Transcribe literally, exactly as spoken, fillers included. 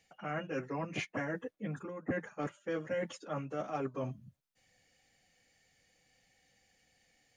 and Ronstadt included her favorites on the album.